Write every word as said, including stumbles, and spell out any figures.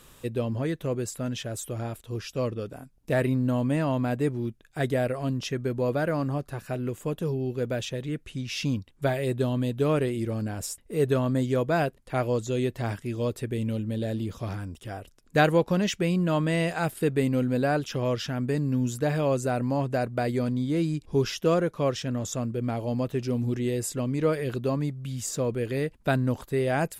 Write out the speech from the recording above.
اعدام‌های تابستان شصت و هفت هشدار دادند. در این نامه آمده بود اگر آنچه به باور آنها تخلفات حقوق بشری پیشین و ادامه دار ایران است ادامه یابد، تقاضای تحقیقات بین المللی خواهند کرد. در واکنش به این نامه، عفو بین الملل چهارشنبه نوزدهم آذر ماه در بیانیه‌ای هشدار کارشناسان به مقامات جمهوری اسلامی را اقدامی بی سابقه و نقطه عطف